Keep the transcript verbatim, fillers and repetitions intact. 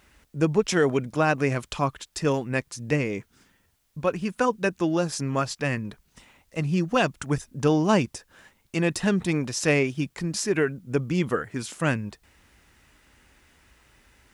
The butcher would gladly have talked till next day, but he felt that the lesson must end, and he wept with delight in attempting to say he considered the beaver his friend.